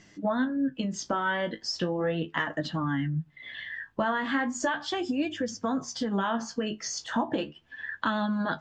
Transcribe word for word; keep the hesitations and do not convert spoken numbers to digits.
one inspired story at a time. Well, I had such a huge response to last week's topic. Um,